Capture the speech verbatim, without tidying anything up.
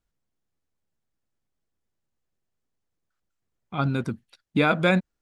Anladım. Ya ben